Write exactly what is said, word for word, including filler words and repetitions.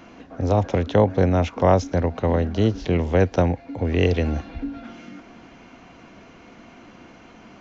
Завтра теплый наш классный руководитель в этом уверены.